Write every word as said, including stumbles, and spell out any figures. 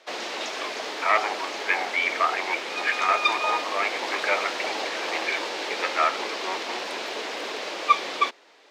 Haben nutzen die Vereinigten Staaten ausreichende Garantien für den Schutz ihrer Datenressourcen?